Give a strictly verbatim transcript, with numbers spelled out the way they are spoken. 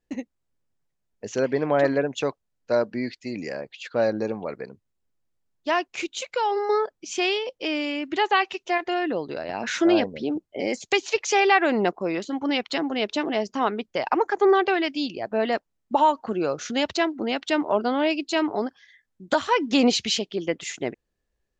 Mesela benim Çok hayallerim çok daha büyük değil ya. Küçük hayallerim var benim. ya küçük olma şeyi e, biraz erkeklerde öyle oluyor ya. Şunu Aynen. yapayım. E, spesifik şeyler önüne koyuyorsun. Bunu yapacağım, bunu yapacağım, bunu yapacağım. Tamam bitti. Ama kadınlarda öyle değil ya. Böyle bağ kuruyor. Şunu yapacağım, bunu yapacağım. Oradan oraya gideceğim. Onu daha geniş bir şekilde düşünebiliyor.